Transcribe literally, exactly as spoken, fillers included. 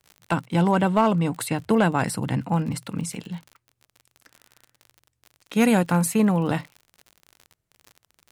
ja luoda valmiuksia tulevaisuuden onnistumisille. Kirjoitan sinulle